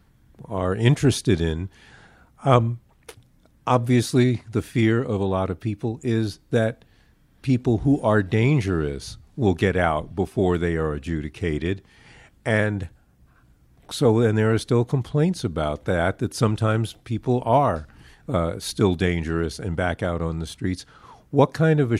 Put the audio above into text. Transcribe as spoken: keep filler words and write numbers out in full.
are interested in. Um, obviously, the fear of a lot of people is that people who are dangerous will get out before they are adjudicated. And so, and there are still complaints about that, that sometimes people are uh, still dangerous and back out on the streets. What kind of